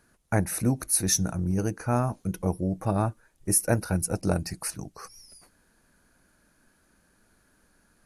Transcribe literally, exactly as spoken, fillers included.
Ein Flug zwischen Amerika und Europa ist ein Transatlantikflug.